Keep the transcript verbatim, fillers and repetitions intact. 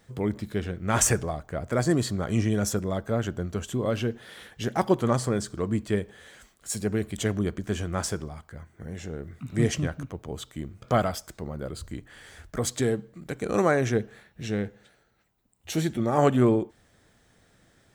politike, že na sedláka. A teraz nemyslím na inžiniera sedláka, že tento štýl, ale že, že ako to na Slovensku robíte, sa ťa nejaký Čech bude pýtať, že na sedláka. Že viešňak po polsky, parast po maďarsky. Proste také normálne, že, že čo si tu náhodil,